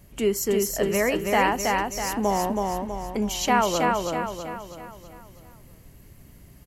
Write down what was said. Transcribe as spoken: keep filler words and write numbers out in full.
produces a very fast, small, and shallow.